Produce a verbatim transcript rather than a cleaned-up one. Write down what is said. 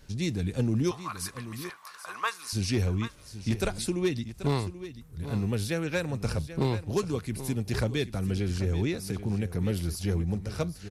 جديدة، لأنه اليوم المجلس الجهوي يترأس الوالي، لأنه المجلس الجهوي غير منتخب. غدوة كي بتصير انتخابات على المجال الجهوية سيكون هناك مجلس جهوي منتخب